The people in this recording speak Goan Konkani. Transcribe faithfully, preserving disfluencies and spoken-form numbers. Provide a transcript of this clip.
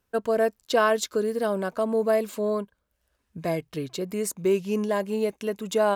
परपरत चार्ज करीत रावनाका मोबायल फोन. बॅटरेचे दीस बेगीन लागीं येतले तुज्या.